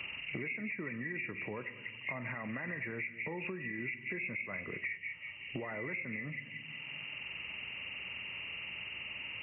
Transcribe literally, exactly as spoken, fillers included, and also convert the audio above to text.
Listen to a news report on how managers overuse business language. While listening,